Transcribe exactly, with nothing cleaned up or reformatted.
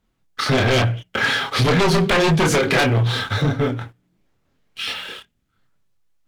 Bueno, es un pariente cercano.